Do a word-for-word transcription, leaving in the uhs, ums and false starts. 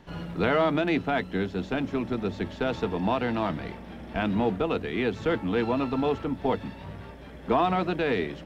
There are many factors essential to the success of a modern army, and mobility is certainly one of the most important. Gone are the days